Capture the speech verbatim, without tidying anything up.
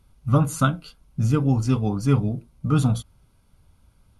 vingt-cinq, zéro zéro zéro Besançon